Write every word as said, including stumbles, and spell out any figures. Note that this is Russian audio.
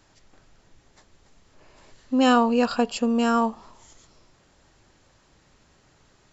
мяу я хочу мяу